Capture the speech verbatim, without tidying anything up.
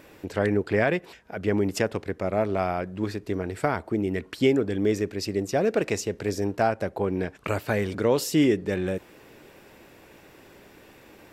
centrale nucleare abbiamo iniziato a prepararla due settimane fa, quindi nel pieno del mese presidenziale, perché si è presentata con Rafael Grossi del